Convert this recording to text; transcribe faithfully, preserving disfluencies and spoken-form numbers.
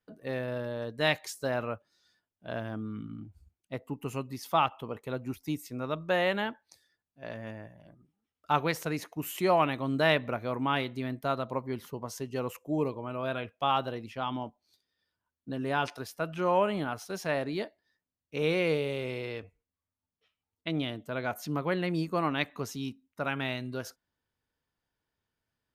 eh, Dexter ehm, è tutto soddisfatto perché la giustizia è andata bene, eh, ha questa discussione con Debra che ormai è diventata proprio il suo passeggero oscuro, come lo era il padre, diciamo, nelle altre stagioni, nelle altre serie, e... e niente ragazzi, ma quel nemico non è così tremendo, è